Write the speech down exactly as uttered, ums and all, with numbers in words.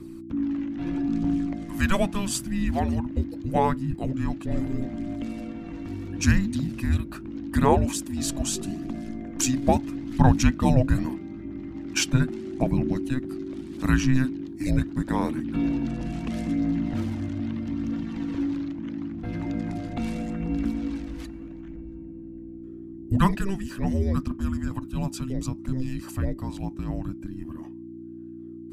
Vydavatelství Van Hot Book uvádí audioknihu J D. Kirk Království z kostí. Případ pro Jacka Logana. Čte Pavel Batěk, režie Hynek Pekárek. U Duncanových nohou netrpělivě vrtěla celým zadkem jejich fenka zlatého retrievera.